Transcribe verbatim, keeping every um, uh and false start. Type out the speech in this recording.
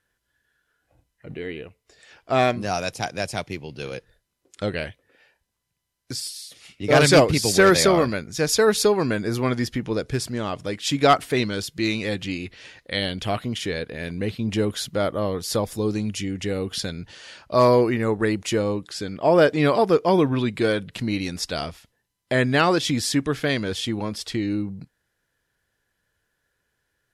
How dare you? Um, no, that's how that's how people do it. Okay. You got to oh, so, meet people Sarah where they Silverman. Are. Yeah, Sarah Silverman is one of these people that pissed me off. Like, she got famous being edgy and talking shit and making jokes about oh self-loathing Jew jokes and oh you know rape jokes and all that you know all the all the really good comedian stuff. And now that she's super famous, she wants to